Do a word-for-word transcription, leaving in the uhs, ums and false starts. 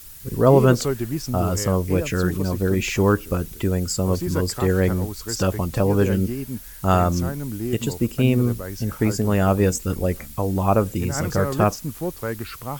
relevant, uh, some of which are, you know, very short, but doing some of the most daring stuff on television. Um, it just became increasingly obvious that, like, a lot of these, like our top